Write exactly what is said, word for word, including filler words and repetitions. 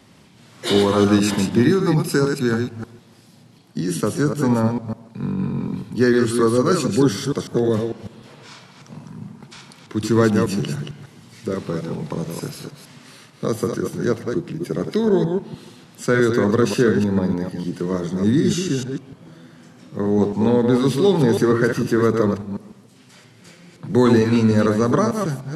по различным периодам в церкви. И, соответственно, я вижу свою задачу больше такого путеводителя, да, по этому процессу. Да, соответственно, я такую литературу советую, обращаю внимание на какие-то важные вещи. Вот. Но, безусловно, если вы хотите в этом более-менее разобраться,